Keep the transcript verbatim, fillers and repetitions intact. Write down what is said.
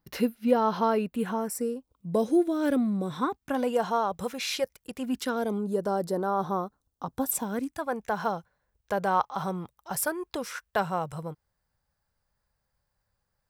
पृथिव्याः इतिहासे बहुवारं महाप्रलयः अभविष्यत् इति विचारं यदा जनाः अपसारितवन्तः तदा अहम् असन्तुष्टः अभवम्।